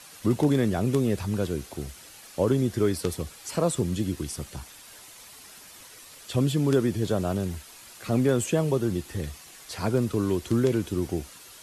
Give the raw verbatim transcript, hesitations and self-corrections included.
물고기는 양동이에 담가져 있고 얼음이 들어있어서 살아서 움직이고 있었다. 점심 무렵이 되자 나는 강변 수양버들 밑에 작은 돌로 둘레를 두르고